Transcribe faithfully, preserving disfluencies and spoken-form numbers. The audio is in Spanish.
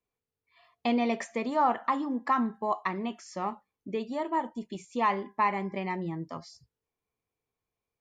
En el exterior hay un campo anexo de hierba artificial para entrenamientos.